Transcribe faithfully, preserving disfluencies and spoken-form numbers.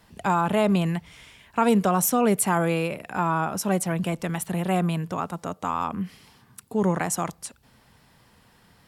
äh, Remin ravintola Solitary, äh, Solitaryn keittiömestari Remin tuolta tota, Kuru Resort